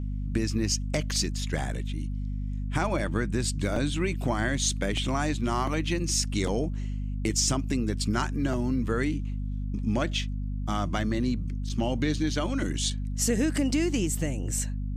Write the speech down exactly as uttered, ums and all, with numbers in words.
business exit strategy. However, this does require specialized knowledge and skill. It's something that's not known very much uh, by many small business owners. So who can do these things?